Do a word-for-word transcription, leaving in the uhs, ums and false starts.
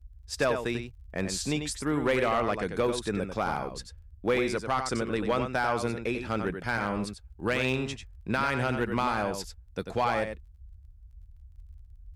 stealthy, and sneaks through radar like a ghost in the clouds. Weighs approximately one thousand eight hundred pounds. Range, nine hundred miles. The quiet